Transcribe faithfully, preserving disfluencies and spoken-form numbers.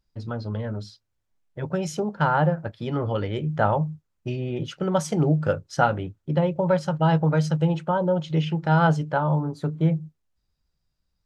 mais ou menos, eu conheci um cara aqui num rolê e tal, e, tipo, numa sinuca, sabe? E daí conversa vai, conversa vem, tipo, ah, não, te deixo em casa e tal, não sei o quê.